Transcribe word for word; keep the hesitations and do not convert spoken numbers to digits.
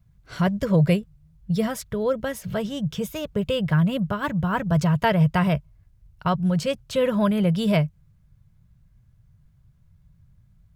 हद हो गई! यह स्टोर बस वही घिसे पिटे गाने बार बार बजाता रहता है। अब मुझे चिढ़ होने लगी है।